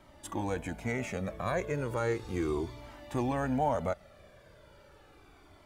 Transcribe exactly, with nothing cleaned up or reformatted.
school education, I invite you to learn more about